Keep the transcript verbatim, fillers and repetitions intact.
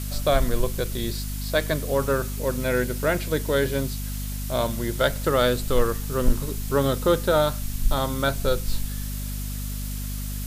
Last time we looked at these second order ordinary differential equations. Um, we vectorized our Runge-Kutta um, method